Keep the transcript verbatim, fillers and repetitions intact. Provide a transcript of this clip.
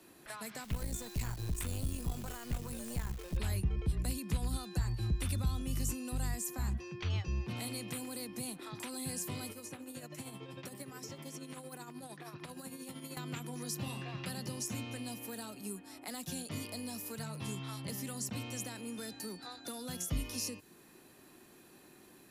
Like that boy is a cat. Saying he home, but I know where he at. Like, bet he blowing her back. Think about me, cause he know that it's fat. Damn. And it been what it been. Calling his phone like he'll send me a pin. Ducking my shit cause he know what I'm on. But when he hit me, I'm not gonna respond. But I don't sleep enough without you. And I can't eat enough without you. If you don't speak, does that mean we're through? Don't like sneaky shit.